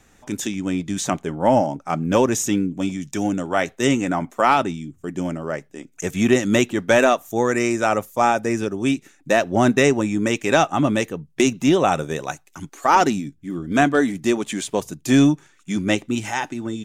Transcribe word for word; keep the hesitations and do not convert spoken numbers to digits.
to you when you do something wrong. I'm noticing when you're doing the right thing, and I'm proud of you for doing the right thing. If you didn't make your bet up four days out of five days of the week, that one day when you make it up, I'm going to make a big deal out of it. Like, I'm proud of you. You remember, you did what you were supposed to do. You make me happy when you